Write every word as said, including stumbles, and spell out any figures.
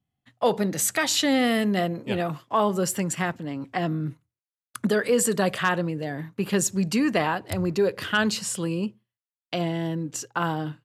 open discussion and, yeah. you know, all of those things happening. Um, there is a dichotomy there because we do that and we do it consciously and uh,